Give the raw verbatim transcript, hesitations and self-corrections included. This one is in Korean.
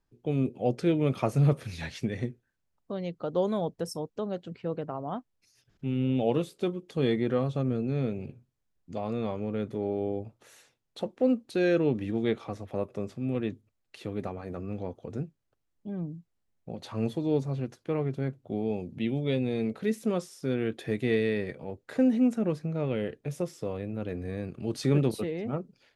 조금 어떻게 보면 가슴 아픈 이야기네. 그러니까 너는 어땠어? 어떤 게 좀 기억에 남아? 음, 어렸을 때부터 얘기를 하자면은 나는 아무래도 첫 번째로 미국에 가서 받았던 선물이 기억에 나 많이 남는 것 같거든. 응. 어, 장소도 사실 특별하기도 했고 미국에는 크리스마스를 되게 어, 큰 행사로 생각을 했었어 옛날에는 뭐 지금도 그치? 그렇지만